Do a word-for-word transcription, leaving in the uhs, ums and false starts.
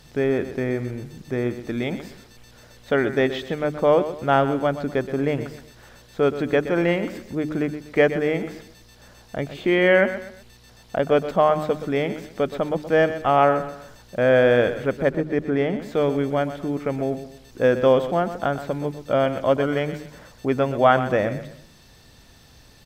the, the, the, the links, sorry, the H T M L code. Now we want to get the links. So to get the links, we click Get Links, and here I got tons of links, but some of them are uh, repetitive links, so we want to remove uh, those ones, and some of uh, other links we don't want them.